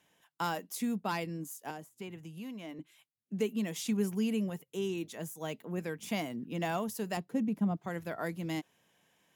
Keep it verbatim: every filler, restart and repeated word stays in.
uh, to Biden's uh, State of the Union, that, you know, she was leading with age as like with her chin, you know, so that could become a part of their argument.